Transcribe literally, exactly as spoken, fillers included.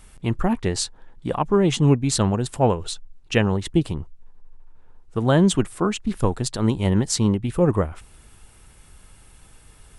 In practice, the operation would be somewhat as follows, generally speaking. The lens would first be focused on the animate scene to be photographed.